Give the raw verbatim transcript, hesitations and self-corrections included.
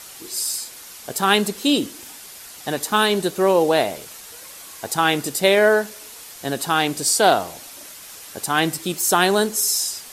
a time to keep and a time to throw away, a time to tear and a time to sow, a time to keep silence